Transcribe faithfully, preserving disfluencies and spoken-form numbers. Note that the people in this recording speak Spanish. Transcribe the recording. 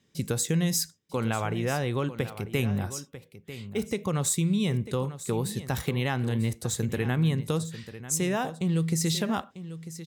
situaciones con la variedad de golpes que tengas. Este conocimiento que vos estás generando en estos entrenamientos se da en lo que se llama